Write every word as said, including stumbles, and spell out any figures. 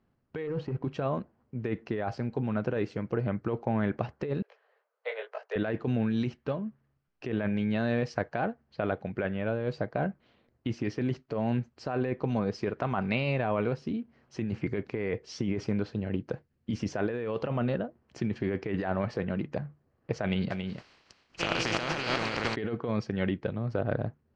Pero sí he escuchado de que hacen como una tradición, por ejemplo, con el pastel. En el pastel hay como un listón que la niña debe sacar, o sea, la cumpleañera debe sacar. Y si ese listón sale como de cierta manera o algo así, significa que sigue siendo señorita. Y si sale de otra manera, significa que ya no es señorita. Esa niña, niña. Sabes, sí sabes a lo que me refiero con señorita, ¿no? O sea,